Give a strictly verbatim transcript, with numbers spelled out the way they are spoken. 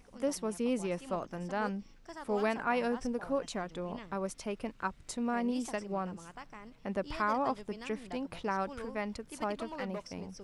This was easier thought than done, for when I opened the courtyard door, I was taken up to my knees at once, and the power of the drifting cloud prevented sight of anything.